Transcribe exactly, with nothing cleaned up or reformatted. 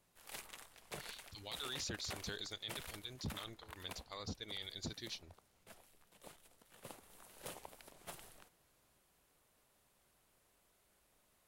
The Water Research Center is an independent, non-government Palestinian institution.